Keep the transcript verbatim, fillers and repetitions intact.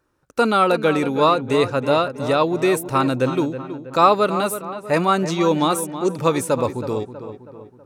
ರಕ್ತನಾಳಗಳಿರುವ ದೇಹದ ಯಾವುದೇ ಸ್ಥಾನದಲ್ಲೂ cavernous hemangiomas ಉದ್ಭವಿಸಬಹುದು.